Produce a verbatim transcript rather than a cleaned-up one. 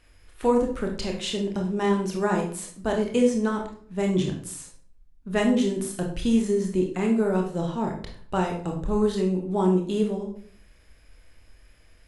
for the protection of man's rights, but it is not vengeance. Vengeance appeases the anger of the heart by opposing one evil